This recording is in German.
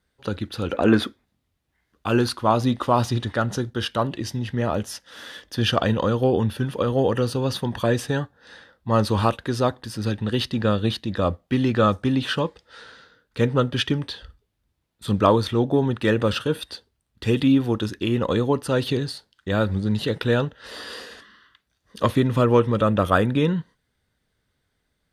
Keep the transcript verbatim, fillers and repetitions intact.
Da gibt es halt alles, alles quasi, quasi, der ganze Bestand ist nicht mehr als zwischen ein Euro und fünf Euro oder sowas vom Preis her. Mal so hart gesagt, das ist halt ein richtiger, richtiger, billiger Billigshop. Kennt man bestimmt. So ein blaues Logo mit gelber Schrift. Teddy, wo das eh ein Euro-Zeichen ist. Ja, das muss ich nicht erklären. Auf jeden Fall wollten wir dann da reingehen.